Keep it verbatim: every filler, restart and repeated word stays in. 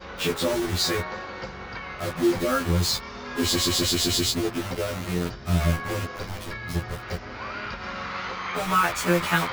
Shit's already sick. Uh, regardless, this is, this is, this is, this is no getting done here. Uh, I might to account